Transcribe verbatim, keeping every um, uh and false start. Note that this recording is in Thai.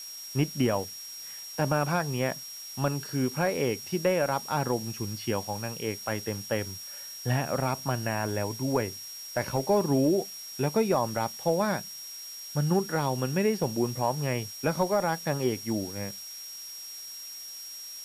นิดเดียวแต่มาภาคเนี้ยมันคือพระเอกที่ได้รับอารมณ์ฉุนเฉียวของนางเอกไปเต็มๆและรับมานานแล้วด้วยแต่เขาก็รู้แล้วก็ยอมรับเพราะว่ามนุษย์เรามันไม่ได้สมบูรณ์พร้อมไงแล้วเขาก็รักนางเอกอยู่นะ